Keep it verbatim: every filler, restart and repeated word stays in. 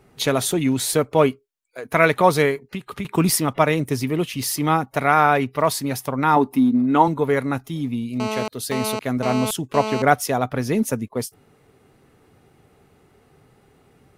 c'è la Soyuz. Poi tra le cose, pic- piccolissima parentesi velocissima, tra i prossimi astronauti non governativi in un certo senso che andranno su proprio grazie alla presenza di questi